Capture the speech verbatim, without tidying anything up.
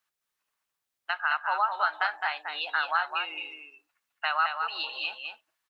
นะคะเพราะว่าส่วนตั้นใจนี้อ่านว่า女แปลว่าผู้หญิง